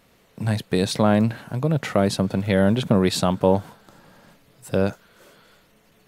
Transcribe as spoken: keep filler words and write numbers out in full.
Nice bass line. I'm going to try something here. I'm just going to resample the